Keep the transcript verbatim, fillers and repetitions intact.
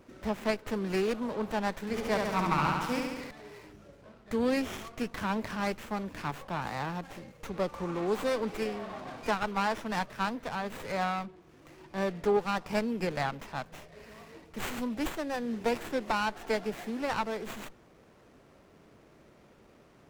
perfektem Leben und dann natürlich der Dramatik durch die Krankheit von Kafka. Er hat Tuberkulose und die, daran war er schon erkrankt, als er äh, Dora kennengelernt hat. Das ist so ein bisschen ein Wechselbad der Gefühle, aber es ist